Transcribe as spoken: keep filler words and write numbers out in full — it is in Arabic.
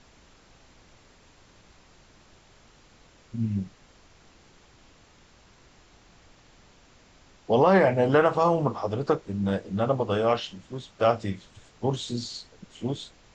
مم. والله يعني اللي انا فاهمه من حضرتك ان ان انا ما اضيعش الفلوس بتاعتي في كورسز فلوس،